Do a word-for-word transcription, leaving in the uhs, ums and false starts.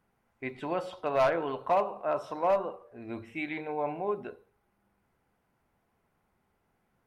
Ittwaseqḍeɛ i ulqaḍ aslaḍ deg tili n wammud.